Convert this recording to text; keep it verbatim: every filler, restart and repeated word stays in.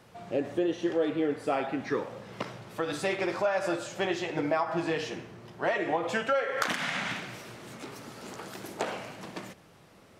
and finish it right here in side control. For the sake of the class, let's finish it in the mount position. Ready? One, two, three.